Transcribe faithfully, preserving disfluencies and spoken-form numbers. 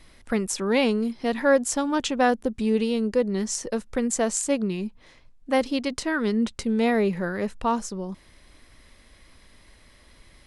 Prince Ring had heard so much about the beauty and goodness of Princess Signy that he determined to marry her if possible.